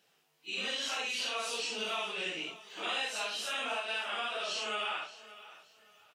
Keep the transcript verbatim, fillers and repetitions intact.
אם אין לך אי אפשר לעשות שום דבר בלעדי. מה יצא? ששם אמרת לשון הרע.